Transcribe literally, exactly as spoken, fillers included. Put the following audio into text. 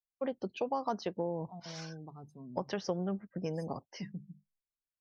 폴이 또 좁아 가지고 어 맞아. 어쩔 수 없는 부분이 있는 것 같아요.